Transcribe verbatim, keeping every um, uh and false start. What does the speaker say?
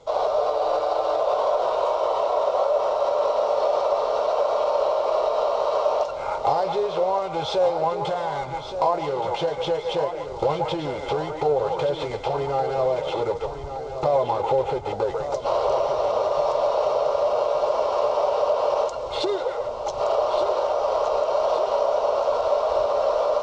I just wanted to say one time, audio, check, check, check, one, two, three, four, testing a twenty-nine L X with a Palomar four fifty brake.